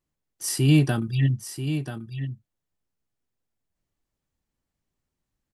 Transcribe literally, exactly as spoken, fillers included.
Sí, también, sí, también.